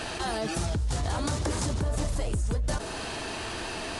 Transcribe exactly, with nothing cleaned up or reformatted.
I'm a picture perfect face with the